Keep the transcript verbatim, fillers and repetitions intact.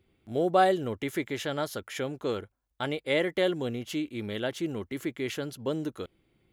Mobile नोटिफिकेशनां सक्षम कर आनी एअरटेल मनी चीं ईमेलाचीं नोटीफिकेशन्स बंद कर.